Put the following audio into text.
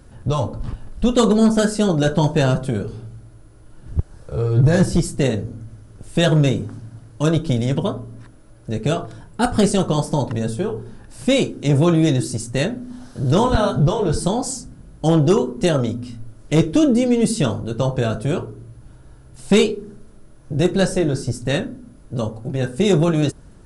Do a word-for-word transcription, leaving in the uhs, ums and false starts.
Donc, toute augmentation de la température euh, d'un système fermé en équilibre, d'accord, à pression constante bien sûr, fait évoluer le système dans, la, dans le sens endothermique. Et toute diminution de température fait déplacer le système, donc, ou bien fait évoluer